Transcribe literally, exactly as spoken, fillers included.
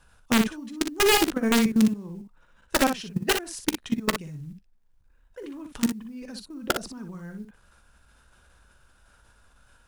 I told you in the library, you know, that I should never speak to you again, and you will find me as good as my word.